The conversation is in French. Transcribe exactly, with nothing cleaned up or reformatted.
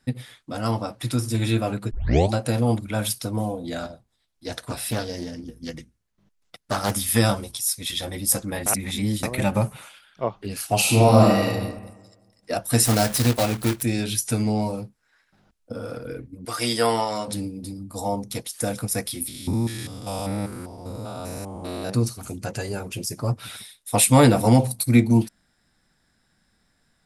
Bah là, on va plutôt se diriger vers le côté de la Thaïlande, où là, justement, il y a, il y a de quoi faire, il y a, il y a, il y a il y a des paradis verts, mais qui, sont- j'ai jamais vu ça de ma vie, il y a Ah que ouais. là-bas. Oh. Et franchement, et, et après, si on est attiré par le côté, justement, euh, euh, brillant d'une d'une grande capitale comme ça qui vit euh, à d'autres, hein, comme Pattaya ou je ne sais quoi. Franchement, il y en a vraiment pour tous les goûts.